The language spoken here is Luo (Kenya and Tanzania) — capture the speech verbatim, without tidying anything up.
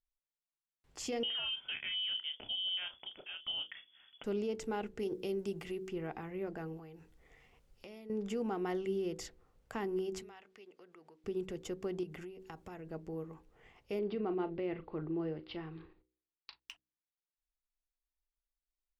Chieng' to liet mar piny en digri piero ariyo gang'wen. En juma maliet ka ng'ich mar piny oduogo piny to chopo digri apar gaboro. En juma maber kod moyo cham.